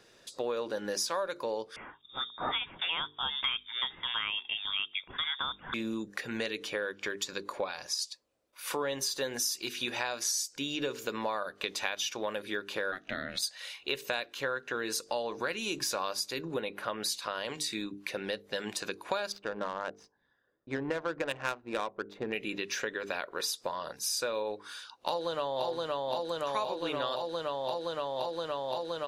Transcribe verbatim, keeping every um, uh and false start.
spoiled in this article to commit a character to the quest. For instance, if you have Steed of the Mark attached to one of your characters, if that character is already exhausted when it comes time to commit them to the quest or not, you're never going to have the opportunity to trigger that response. So, all in all, all in all, all in all, probably not, all in all, all in all, all in all, all in all.